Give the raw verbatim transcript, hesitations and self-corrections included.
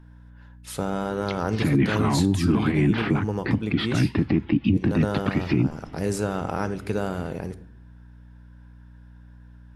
فأنا عندي خطة يعني ست شهور جايين اللي هم ما قبل الجيش، إن أنا عايز أعمل كده يعني